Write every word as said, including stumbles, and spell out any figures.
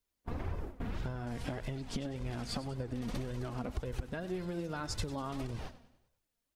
uh, and killing uh, someone that didn't really know how to play. But that didn't really last too long, and